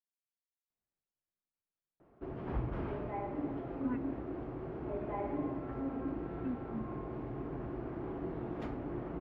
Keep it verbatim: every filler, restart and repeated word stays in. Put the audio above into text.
はい。うんうん。